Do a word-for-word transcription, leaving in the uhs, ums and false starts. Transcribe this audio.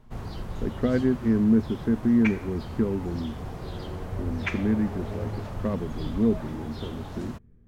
They tried it in Mississippi and it was killed in, in committee, just like it probably will be in Tennessee.